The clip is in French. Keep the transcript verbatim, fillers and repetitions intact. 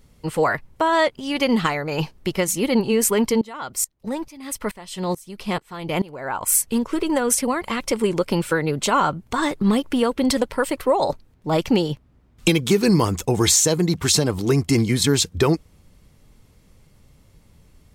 for. But you didn't hire me because you didn't use LinkedIn Jobs. LinkedIn has professionals you can't find anywhere else, including those who aren't actively looking for a new job, but might be open to the perfect role, like me. In a given month, over seventy percent of LinkedIn users don't